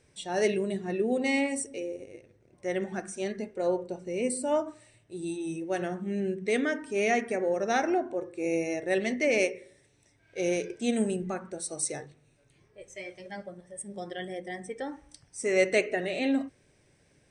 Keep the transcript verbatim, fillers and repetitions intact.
Ya de lunes a lunes eh, tenemos accidentes productos de eso y bueno, es un tema que hay que abordarlo porque realmente eh, tiene un impacto social. ¿Se detectan cuando se hacen controles de tránsito? Se detectan en los